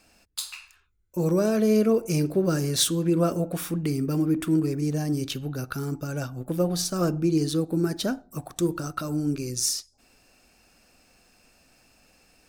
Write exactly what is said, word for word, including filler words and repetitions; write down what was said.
Olwaleero enkuba esuubirwa okufudemba mu bitundu ebiriraanye ekibuga Kampala okuva ku ssaawa bbiri ez'okumakya okutuuka akawungeezi.